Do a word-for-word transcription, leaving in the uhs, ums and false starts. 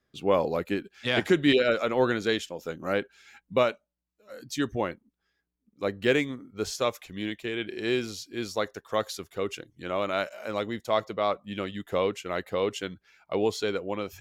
as well. Like it, yeah. it could be a, an organizational thing, right? But uh, to your point, like getting the stuff communicated is, is like the crux of coaching, you know? And I, and like we've talked about, you know, you coach and I coach. And I will say that one of the